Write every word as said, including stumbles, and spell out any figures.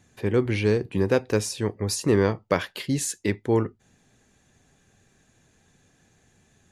fait l'objet d'une adaptation au cinéma par Chris et Paul.